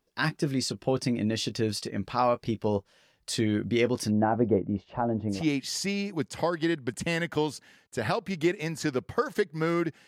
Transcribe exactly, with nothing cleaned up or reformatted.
actively supporting initiatives to empower people to be able to navigate these challenging T H C with targeted botanicals to help you get into the perfect mood